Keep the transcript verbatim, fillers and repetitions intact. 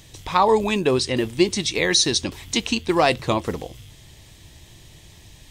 power windows, and a vintage air system to keep the ride comfortable.